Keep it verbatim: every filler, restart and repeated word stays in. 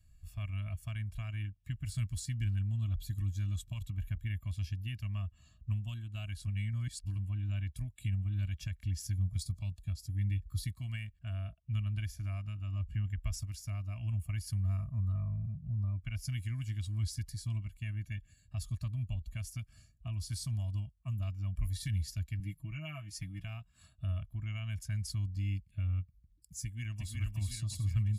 far, a far entrare il più persone possibile nel mondo della psicologia dello sport per capire cosa c'è dietro, ma non voglio dare sonori, non voglio dare trucchi, non voglio dare checklist con questo podcast, quindi così come uh, non andreste da, da, da, dal primo che passa per strada o non fareste una, una, una operazione chirurgica su voi stessi solo perché avete ascoltato un podcast, allo stesso modo andate da un professionista che vi curerà, vi seguirà, uh, curerà nel senso di uh, seguire il vostro percorso, assolutamente.